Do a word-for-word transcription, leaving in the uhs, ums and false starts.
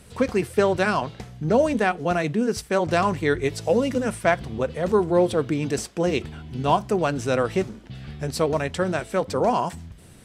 quickly fill down, knowing that when I do this fill down here, it's only going to affect whatever rows are being displayed, not the ones that are hidden. And so when I turn that filter off,